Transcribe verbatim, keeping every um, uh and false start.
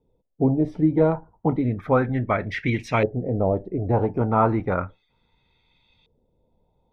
Bundesliga und in den folgenden beiden Spielzeiten erneut in der Regionalliga.